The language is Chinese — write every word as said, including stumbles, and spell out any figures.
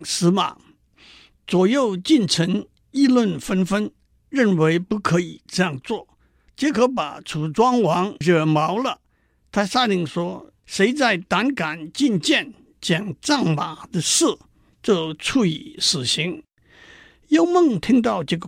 司马，左右近臣议论纷纷，认为不可以这样做，结果把楚庄王惹毛了。他下令说，谁再胆敢进谏讲战马的事，就处以死刑。幽梦听到这个